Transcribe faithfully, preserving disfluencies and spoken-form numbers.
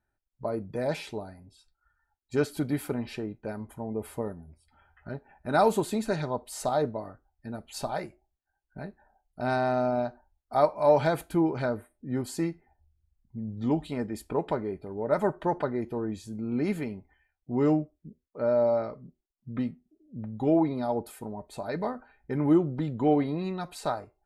by dashed lines just to differentiate them from the fermions, right? And also, since I have a psi bar and a psi, right, uh, I'll, I'll have to have, you see, looking at this propagator, whatever propagator is leaving will uh, be going out from a psi bar and will be going in a psi.